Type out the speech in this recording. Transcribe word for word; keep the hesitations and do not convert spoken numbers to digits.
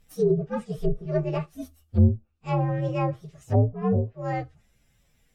Si, je pense que c'est le plus gros de l'artiste. Euh, on est là aussi pour son compte, pour, euh,